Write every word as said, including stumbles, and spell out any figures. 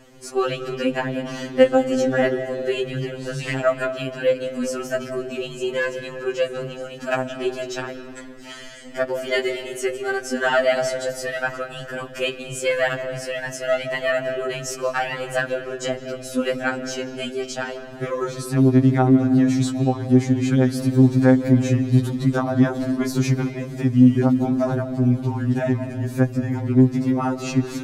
Scuole in tutta Italia, per partecipare ad un convegno tenutosi a Rocca Pietore in cui sono stati condivisi i dati di un progetto di monitoraggio dei ghiacciai. Capofila dell'iniziativa nazionale è l'associazione Macro-Micro che, insieme alla Commissione Nazionale Italiana per l'UNESCO, ha realizzato il progetto Sulle tracce dei ghiacciai. Per ora ci stiamo dedicando a dieci scuole, dieci licei, istituti tecnici di tutta Italia. Questo ci permette di raccontare appunto i temi degli effetti dei cambiamenti climatici